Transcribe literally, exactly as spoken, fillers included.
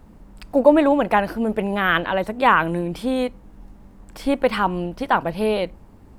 กูก็ไม่รู้เหมือนกันคือมันเป็นงานอะไรสักอย่างนึงที่ที่ไปทำที่ต่างประเทศ